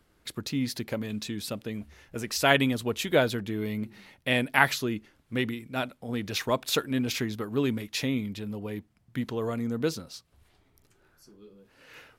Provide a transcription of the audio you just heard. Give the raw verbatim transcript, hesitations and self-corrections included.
expertise to come into something as exciting as what you guys are doing and actually maybe not only disrupt certain industries, but really make change in the way people are running their business. Absolutely.